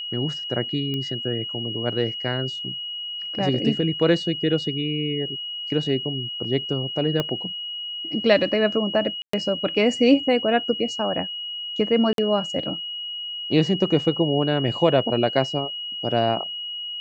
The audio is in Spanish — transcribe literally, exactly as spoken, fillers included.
me gusta estar aquí, siento que es como mi lugar de descanso. Así que Claro, estoy y feliz por eso y quiero seguir, quiero seguir con proyectos tales de a poco. claro, te iba a preguntar eso, ¿por qué decidiste decorar tu pieza ahora? ¿Qué te motivó a hacerlo? Y yo siento que fue como una mejora para la casa, para